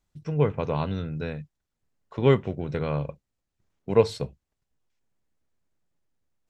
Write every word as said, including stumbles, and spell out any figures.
이쁜 걸 봐도 안 우는데 그걸 보고 내가 울었어.